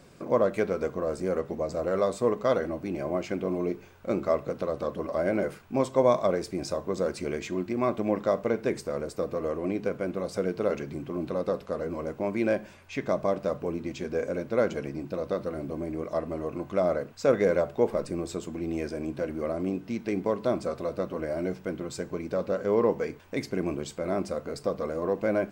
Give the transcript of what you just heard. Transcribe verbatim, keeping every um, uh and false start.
O rachetă de croazieră cu bazare la sol, care, în opinia Washingtonului, încalcă tratatul I N F. Moscova a respins acuzațiile și ultimatumul ca pretexte ale Statelor Unite pentru a se retrage dintr-un tratat care nu le convine și ca parte a politicii de retragere din tratatele în domeniul armelor nucleare. Sergei Ryabkov a ținut să sublinieze în interviul amintit importanța tratatului I N F pentru securitatea Europei, exprimându-și speranța că statele europene